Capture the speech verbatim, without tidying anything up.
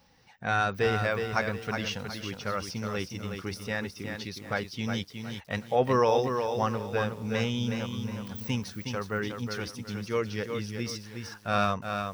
Uh, they have Hagan traditions, which are assimilated in Christianity, which is quite unique. And overall, one of the main um, things which are very interesting in Georgia is this um,